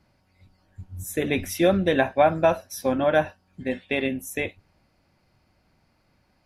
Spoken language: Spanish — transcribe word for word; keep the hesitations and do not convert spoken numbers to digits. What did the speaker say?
Selección de las bandas sonoras de Terence.